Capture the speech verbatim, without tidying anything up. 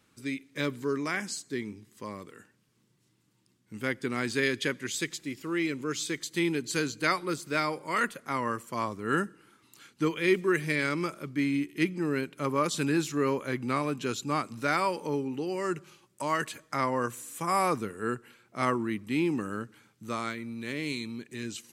the everlasting Father. In fact, in Isaiah chapter sixty-three and verse sixteen, it says, "Doubtless thou art our Father, though Abraham be ignorant of us and Israel acknowledge us not. Thou, O Lord, art our Father, our Redeemer. Thy name is